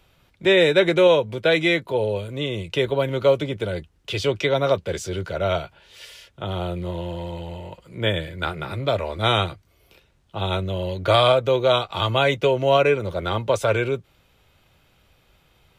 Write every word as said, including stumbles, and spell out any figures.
で、だけど、舞台稽古に、稽古場に向かうときってのは、化粧気がなかったりするから、あのー、ねえ、な、なんだろうな。あの、ガードが甘いと思われるのかナンパされる